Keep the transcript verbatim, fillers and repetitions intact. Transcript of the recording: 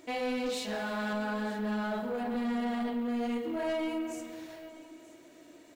Nation of women with wings.